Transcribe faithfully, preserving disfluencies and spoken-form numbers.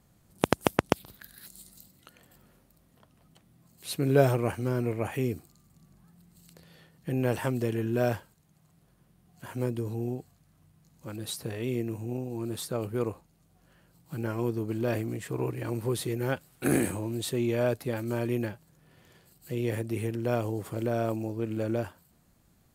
بسم الله الرحمن الرحيم. إن الحمد لله نحمده ونستعينه ونستغفره ونعوذ بالله من شرور أنفسنا ومن سيئات أعمالنا، من يهده الله فلا مضل له